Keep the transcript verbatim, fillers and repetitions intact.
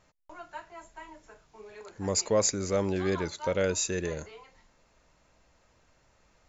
москва слезам не верит вторая серия